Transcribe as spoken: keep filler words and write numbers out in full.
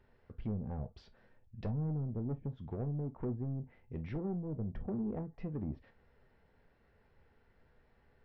European Alps. Dine on delicious gourmet cuisine, enjoy more than twenty activities,